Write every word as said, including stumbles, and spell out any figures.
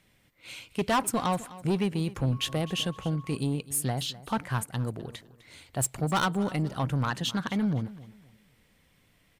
Geht dazu auf w w w punkt schwäbische punkt de slash Podcastangebot. Das Probeabo endet automatisch nach einem Monat.